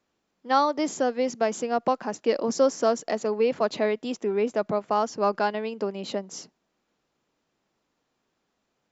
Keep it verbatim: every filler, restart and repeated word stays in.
now this service by Singapore Casket also serves as a way for charities to raise their profiles while garnering donations